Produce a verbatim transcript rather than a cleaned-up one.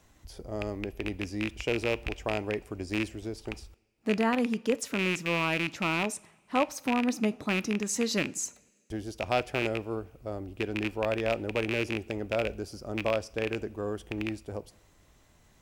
Um, if any disease shows up, we'll try and rate for disease resistance. The data he gets from these variety trials helps farmers make planting decisions. There's just a high turnover. Um, you get a new variety out, nobody knows anything about it. This is unbiased data that growers can use to help